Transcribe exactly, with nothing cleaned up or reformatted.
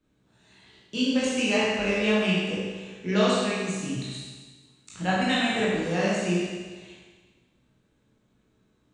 Investigar previamente los requisitos. Rápidamente le pudiera decir